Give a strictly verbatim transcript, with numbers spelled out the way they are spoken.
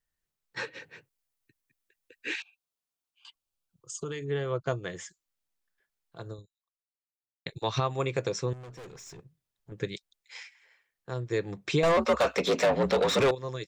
それぐらいわかんないです。あの、もうハーモニカとかそんな程度っすよ。ほんとに。なんで、もうピアノとかって聞いたらほんと恐れおののい